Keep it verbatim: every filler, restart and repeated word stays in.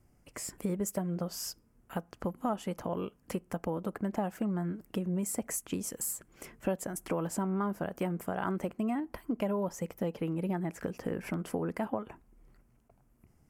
Vi bestämde oss att på varsitt håll titta på dokumentärfilmen Give Me Sex Jesus för att sen stråla samman för att jämföra anteckningar, tankar och åsikter kring renhetskultur från två olika håll.